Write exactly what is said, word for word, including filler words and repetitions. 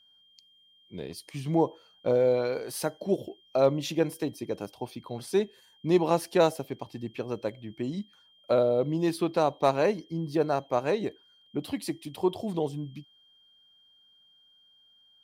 Mais excuse-moi, euh, ça court à Michigan State, c'est catastrophique, on le sait. Nebraska, ça fait partie des pires attaques du pays. Euh, Minnesota, pareil. Indiana, pareil. Le truc, c'est que tu te retrouves dans une